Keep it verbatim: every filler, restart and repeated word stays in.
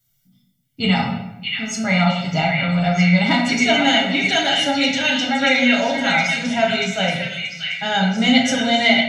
you know, spray off the deck or whatever you're gonna have to do. You've done that. You've done that so many times. I remember in your old house, you would have these like um, minute to win it